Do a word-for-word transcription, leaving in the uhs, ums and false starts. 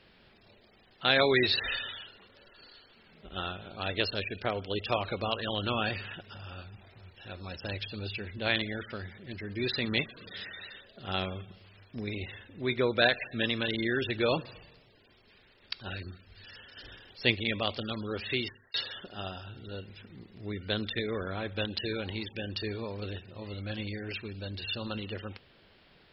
I always, uh, I guess I should probably talk about Illinois. Uh, have my thanks to Mister Deininger for introducing me. Uh, we we go back many, many years ago. I'm thinking about the number of feasts uh, that we've been to, or I've been to, and he's been to over the over the many years. We've been to so many different